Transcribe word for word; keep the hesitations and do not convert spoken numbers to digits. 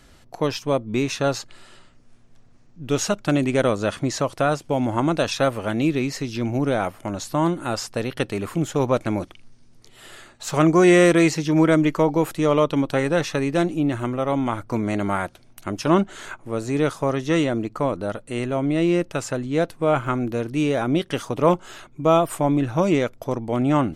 کشت و بیش از دویست تن دیگر را زخمی ساخته است. با محمد اشرف غنی رئیس جمهور افغانستان از طریق تلفن صحبت نمود. سخنگوی رئیس جمهور امریکا گفت ایالات متحده شدیداً این حمله را محکوم می‌نماید. همچنان وزیر خارجه امریکا در اعلامیه تسلیت و همدردی عمیق خود را به فامیل‌های قربانیان